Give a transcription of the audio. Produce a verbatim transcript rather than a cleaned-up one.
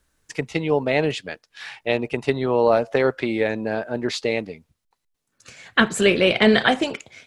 continual management and continual uh, therapy and uh, understanding. Absolutely. And I think